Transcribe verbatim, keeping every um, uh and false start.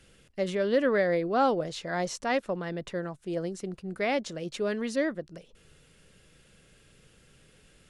As your literary well-wisher, I stifle my maternal feelings and congratulate you unreservedly.